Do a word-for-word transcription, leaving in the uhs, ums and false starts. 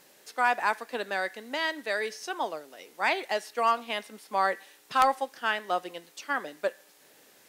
describe African-American men very similarly, right? As strong, handsome, smart, powerful, kind, loving, and determined. But